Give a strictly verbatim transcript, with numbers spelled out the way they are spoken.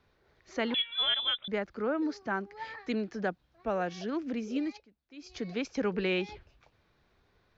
Салют, тебе открою мустанг. Ты мне туда положил в резиночки тысячу двести рублей.